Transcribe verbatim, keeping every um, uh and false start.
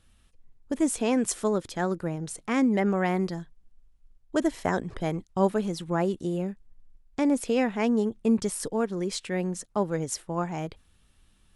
with his hands full of telegrams and memoranda, with a fountain pen over his right ear, and his hair hanging in disorderly strings over his forehead.